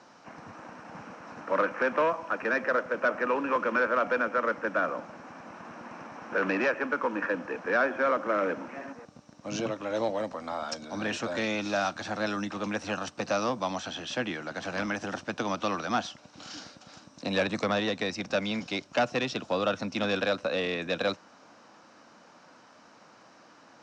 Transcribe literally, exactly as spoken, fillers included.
Por respeto a quien hay que respetar, que es lo único que merece la pena ser respetado. Pero me iría siempre con mi gente, pero ya eso ya lo aclararemos. Pues si lo aclaremos, bueno, pues nada. Hombre, eso que la Casa Real lo único que merece ser respetado, vamos a ser serios. La Casa Real merece el respeto como todos los demás. En el Atlético de Madrid hay que decir también que Cáceres, el jugador argentino del Real... Eh, del Real